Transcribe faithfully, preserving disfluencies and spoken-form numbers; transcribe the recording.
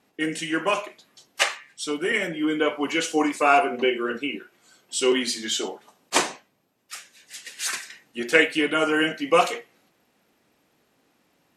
into your bucket. So then you end up with just forty-five and bigger in here. So easy to sort. You take you another empty bucket.